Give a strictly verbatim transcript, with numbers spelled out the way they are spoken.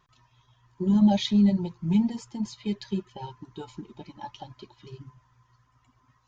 Nur Maschinen mit mindestens vier Triebwerken dürfen über den Atlantik fliegen.